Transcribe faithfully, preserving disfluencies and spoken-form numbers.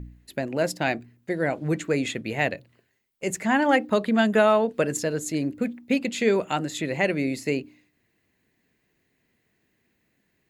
spend less time figuring out which way you should be headed. It's kind of like Pokemon Go, but instead of seeing P- Pikachu on the street ahead of you, you see